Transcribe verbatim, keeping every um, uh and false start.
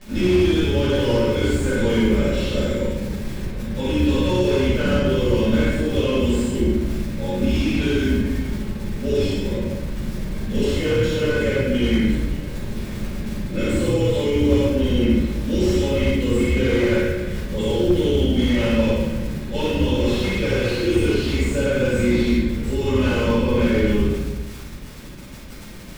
Nyílt magyar összebajulássága, amit a tavalyi táborral megfogalmaztuk, a mi időnk most van. Most kell cselekednünk, nem szabad hallgatnunk, most van itt az ideje az autonómiának, annak a sikeres közösségszervezési formának, amelyről